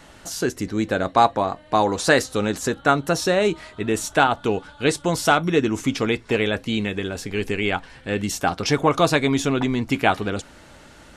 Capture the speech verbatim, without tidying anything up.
istituita da Papa Paolo sesto nel settantasei, ed è stato responsabile dell'ufficio lettere latine della segreteria eh, di Stato. C'è qualcosa che mi sono dimenticato della